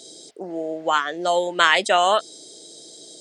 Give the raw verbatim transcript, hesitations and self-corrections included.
胡環路買咗